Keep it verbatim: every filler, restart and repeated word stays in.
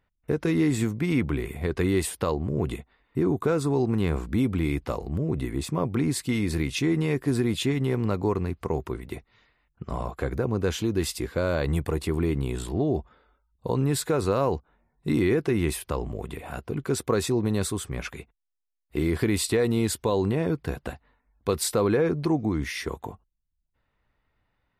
Это есть в Библии, это есть в Талмуде, и указывал мне в Библии и Талмуде весьма близкие изречения к изречениям Нагорной проповеди. Но когда мы дошли до стиха о непротивлении злу, он не сказал «и это есть в Талмуде», а только спросил меня с усмешкой: «И христиане исполняют это, подставляют другую щеку?»